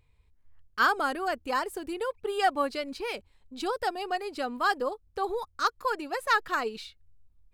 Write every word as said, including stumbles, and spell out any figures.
આ મારું અત્યાર સુધીનું પ્રિય ભોજન છે, જો તમે મને જમવા દો, તો હું આખો દિવસ આ ખાઈશ.